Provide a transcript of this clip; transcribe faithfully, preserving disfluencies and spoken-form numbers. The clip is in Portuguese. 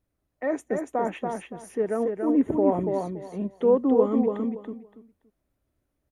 Estas taxas serão uniformes em todo o âmbito